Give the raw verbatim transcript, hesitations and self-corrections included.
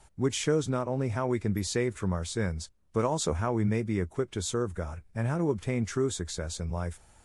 which shows not only how we can be saved from our sins, but also how we may be equipped to serve God, and how to obtain true success in life.